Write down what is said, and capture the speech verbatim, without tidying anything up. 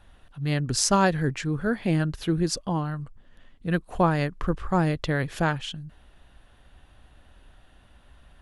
A man beside her drew her hand through his arm in a quiet, proprietary fashion.